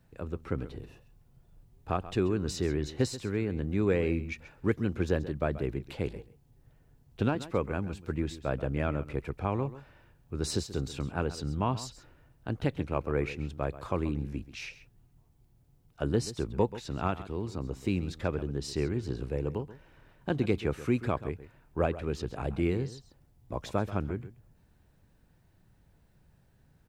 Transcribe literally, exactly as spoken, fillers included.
of the primitive. Part two in the series History in the New Age, written and presented by David Cayley. Tonight's program was produced by Damiano Pietropaolo, with assistance from Alison Moss, and technical operations by Colleen Veach. A list of books and articles on the themes covered in this series is available, and to get your free copy, write to us at Ideas, Box five hundred,